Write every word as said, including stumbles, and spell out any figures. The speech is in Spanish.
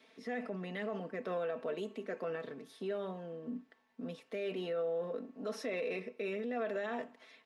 ¿sabes? Combina como que todo, la política con la religión, misterio, no sé, es, es la verdad,